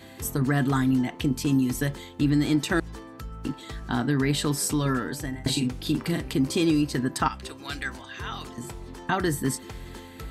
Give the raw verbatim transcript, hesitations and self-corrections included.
It's the redlining that continues, the, even the internal, uh, the racial slurs, and as you keep continuing to the top to wonder, well, how does how does this